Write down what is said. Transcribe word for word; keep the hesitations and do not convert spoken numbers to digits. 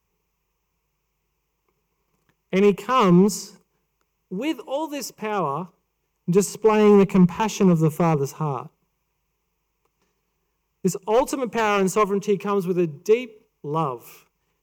And he comes with all this power, displaying the compassion of the Father's heart. This ultimate power and sovereignty comes with a deep love.